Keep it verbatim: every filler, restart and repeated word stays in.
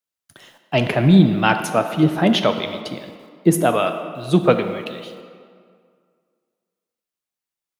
Ein Kamin mag zwar viel Feinstaub emittieren, ist aber super gemütlich.